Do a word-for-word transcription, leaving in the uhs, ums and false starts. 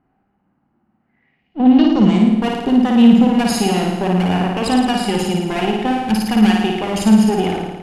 Un document pot contenir informació en forma de representació simbòlica, esquemàtica o sensorial.